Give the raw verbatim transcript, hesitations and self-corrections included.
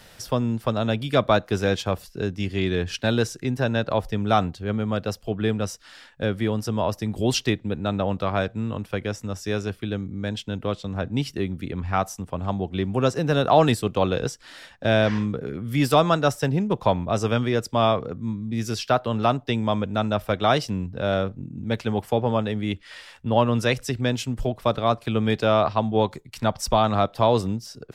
ist von, von einer Gigabyte-Gesellschaft äh, die Rede. Schnelles Internet auf dem Land. Wir haben immer das Problem, dass äh, wir uns immer aus den Großstädten miteinander unterhalten und vergessen, dass sehr, sehr viele Menschen in Deutschland halt nicht irgendwie im Herzen von Hamburg leben, wo das Internet auch nicht so dolle ist. Ähm, wie soll man das denn hinbekommen? Also wenn wir jetzt mal dieses Stadt- und Land-Ding mal miteinander vergleichen. Äh, Mecklenburg-Vorpommern irgendwie neunundsechzig Menschen pro Quadratkilometer, Hamburg knapp zweieinhalbtausend.